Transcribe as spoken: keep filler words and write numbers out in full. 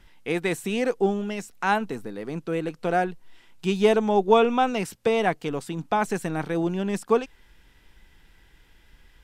es decir, un mes antes del evento electoral. Guillermo Waldman espera que los impases en las reuniones colectivas